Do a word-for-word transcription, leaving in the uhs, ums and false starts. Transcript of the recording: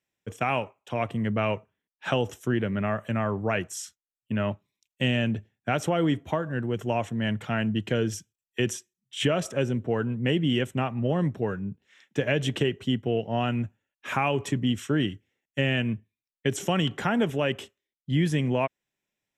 without talking about health freedom and our and our rights, you know. And that's why we've partnered with Law for Mankind, because it's just as important, maybe if not more important, to educate people on how to be free. And it's funny, kind of like using law